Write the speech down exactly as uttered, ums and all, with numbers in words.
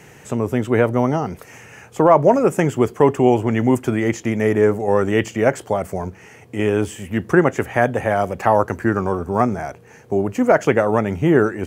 some of the things we have going on. So Rob, one of the things with Pro Tools when you move to the H D Native or the H D X platform is you pretty much have had to have a tower computer in order to run that. But what you've actually got running here is